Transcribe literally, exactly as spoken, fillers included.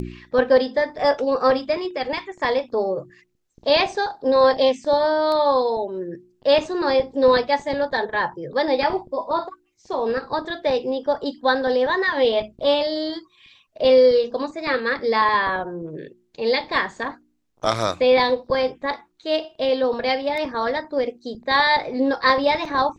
porque ahorita, eh, u- ahorita en internet te sale todo. Eso no, eso, eso no es, no hay que hacerlo tan rápido. Bueno, ya buscó otra persona, otro técnico, y cuando le van a ver el, el, ¿cómo se llama? La, mm, en la casa, Ajá. se dan cuenta que el hombre había dejado la tuerquita, no, había dejado